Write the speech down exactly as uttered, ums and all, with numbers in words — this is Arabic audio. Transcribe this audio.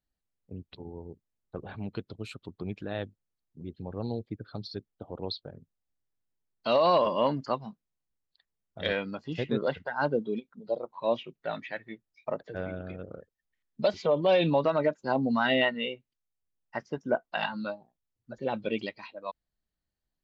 انتوا طب ممكن تخشوا تلتمية لاعب بيتمرنوا في خمسة ست حراس، فاهم؟ اه اه طبعا. انا آه، مفيش، حته. مبيبقاش في عدد وليك مدرب خاص وبتاع مش عارف ايه حركات دي وكده. آه بس والله الموضوع ما جابش همه معايا يعني ايه. حسيت لا يا عم، ما تلعب برجلك احلى بقى.